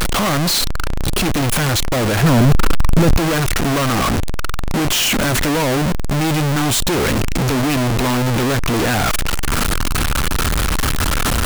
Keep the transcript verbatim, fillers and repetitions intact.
Hans, keeping fast by the helm, let the raft run on, which, after all, needed no steering, the wind blowing directly aft.